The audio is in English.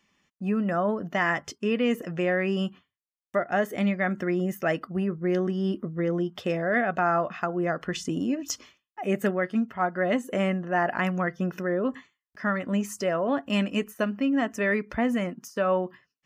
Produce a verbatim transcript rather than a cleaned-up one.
you know that it is very, for us Enneagram threes, like we really, really care about how we are perceived. It's a work in progress and that I'm working through currently still. And it's something that's very present. So